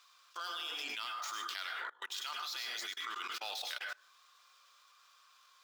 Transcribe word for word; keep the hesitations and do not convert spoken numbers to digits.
firmly in the not true category, which is not the same as the proven false category.